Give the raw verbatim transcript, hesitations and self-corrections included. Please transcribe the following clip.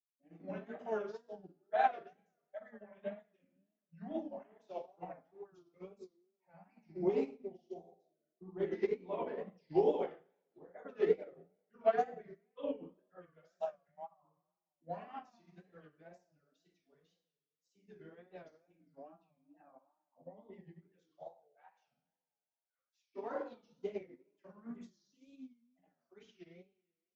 And when you are so gratitude, everyone and everything, you will find yourself on towards good, happy, joyful souls who radiate love and joy wherever they go. Your life will be filled with the very best life possible. Why not see the very best in every situation? See the very best thing drawn to you now. I want to leave you with this call to action. Start each day to learn to see and appreciate